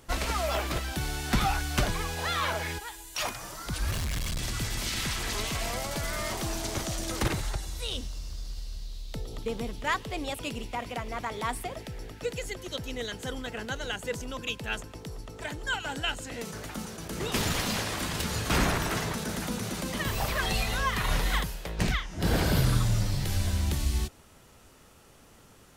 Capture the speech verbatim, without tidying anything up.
Sí. ¿De verdad tenías que gritar granada láser? ¿Qué, qué sentido tiene lanzar una granada láser si no gritas ¡granada láser!